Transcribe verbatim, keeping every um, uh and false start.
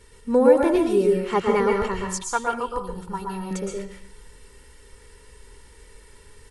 More than a year had now passed from the opening of my narrative.